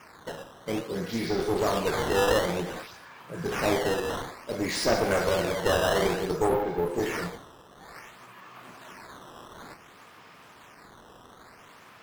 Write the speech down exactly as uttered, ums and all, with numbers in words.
when Jesus was on the shore and the disciples, at least seven of them, had gone out into the boat to go fishing.